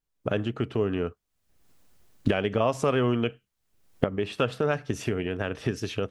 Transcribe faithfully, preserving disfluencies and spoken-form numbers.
Bence kötü oynuyor. Yani Galatasaray oyunda ya Beşiktaş'tan herkes iyi oynuyor neredeyse şu an.